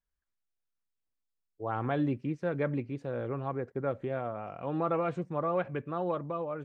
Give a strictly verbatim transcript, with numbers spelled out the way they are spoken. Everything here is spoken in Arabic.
وعمل لي كيسه، جاب لي كيسه لونها ابيض كده فيها. اول مره بقى اشوف مراوح بتنور بقى وار